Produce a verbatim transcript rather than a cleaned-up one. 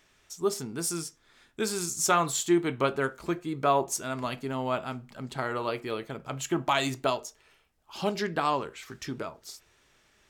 Listen, this is this is sounds stupid, but they're clicky belts, and I'm like, you know what? I'm I'm tired of like the other kind of. I'm just gonna buy these belts, one hundred dollars for two belts.